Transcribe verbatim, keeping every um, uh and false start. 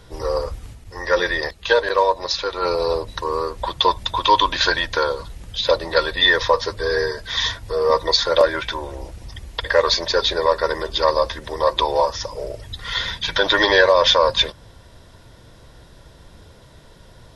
în galerie. Chiar era o atmosferă cu, tot, cu totul diferită, cea din galerie față de atmosfera, eu știu, pe care o simțea cineva care mergea la tribuna a doua. Sau... Și pentru mine era așa,